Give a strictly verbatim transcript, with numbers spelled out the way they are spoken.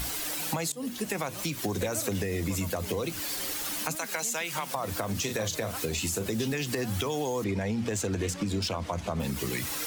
Mai sunt câteva tipuri de astfel de vizitatori. Asta ca să ai habar cam ce te așteaptă și să te gândești de două ori înainte să le deschizi ușa apartamentului.